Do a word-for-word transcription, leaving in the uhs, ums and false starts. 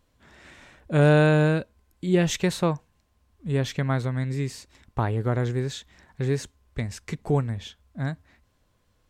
Uh, e acho que é só. E acho que é mais ou menos isso. Pá, e agora às vezes, às vezes penso, que conas, hein?